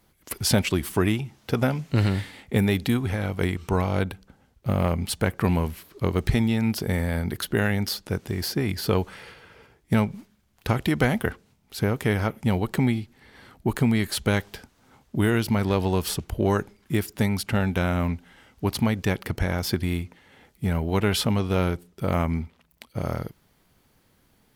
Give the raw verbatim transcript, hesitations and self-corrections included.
essentially free to them. Mm-hmm. And they do have a broad um, spectrum of, of opinions and experience that they see. So, you know, talk to your banker. Say, okay, how, you know, what can we, what can we expect? Where is my level of support if things turn down? What's my debt capacity? You know, what are some of the um, uh,